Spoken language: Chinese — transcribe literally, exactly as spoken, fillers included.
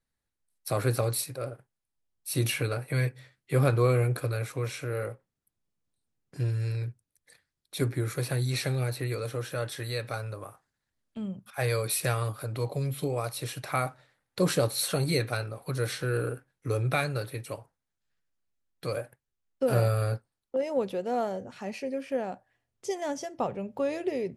早睡早起的鸡翅的，因为有很多人可能说是，嗯，就比如说像医生啊，其实有的时候是要值夜班的嘛。嗯还有像很多工作啊，其实他都是要上夜班的，或者是轮班的这种。对，对，呃，所以我觉得还是就是尽量先保证规律